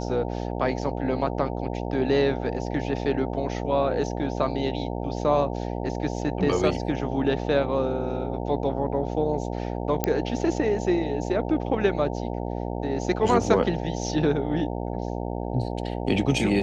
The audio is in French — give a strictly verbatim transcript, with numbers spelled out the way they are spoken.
euh, par exemple le matin quand tu te lèves, est-ce que j'ai fait le bon choix, est-ce que ça mérite tout ça, est-ce que c'était bah ça oui. ce que je voulais faire euh, pendant mon enfance. Donc euh, tu sais, c'est, c'est, c'est un peu problématique, c'est, c'est comme je un cercle vois. vicieux, oui. Et du coup, tu,